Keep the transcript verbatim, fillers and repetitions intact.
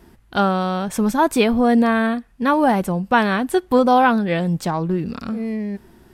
呃什么时候结婚啊，那未来怎么办啊，这不都让人很焦虑吗？嗯，